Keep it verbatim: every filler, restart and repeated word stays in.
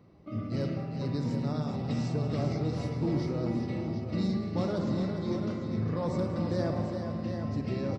Нет, не весна, все даже стужа, и парафин, роза хлеб тебе